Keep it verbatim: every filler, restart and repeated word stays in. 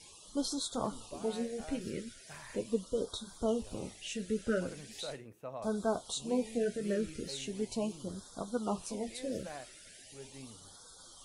Mister Stock was of the opinion that the bit of paper should be burned, and that no further notice should be taken of the matter at all.